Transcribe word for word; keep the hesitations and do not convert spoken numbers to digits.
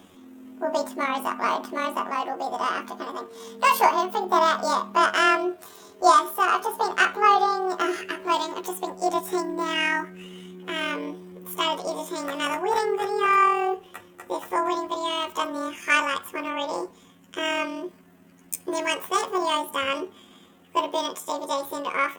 will be tomorrow's upload. Tomorrow's upload will be the day after, kind of thing. Not sure, I haven't figured that out yet, but um, yeah, so I've just been uploading, uh, uploading, I've just been editing now, um, started editing another wedding video, the full wedding video, I've done the highlights one already, um, and then once that video's done, I've got to burn it to D V D, send it off,